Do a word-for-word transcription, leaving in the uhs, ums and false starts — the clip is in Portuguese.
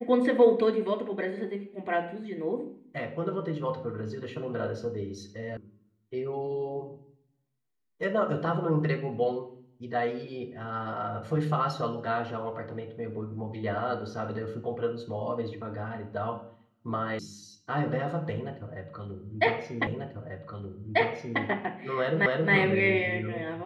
Quando você voltou de volta pro Brasil, você teve que comprar tudo de novo? É, quando eu voltei de volta pro Brasil, deixa eu lembrar dessa vez. É, eu... Eu, não, eu tava num emprego bom, e daí ah, foi fácil alugar já um apartamento meio imobiliado, sabe? Daí eu fui comprando os móveis devagar e tal, mas... Ah, eu ganhava bem naquela época, Lu. Então, assim, bem naquela época, Lu. Então, assim, não era, não era um Na época problema, eu entendeu? ganhava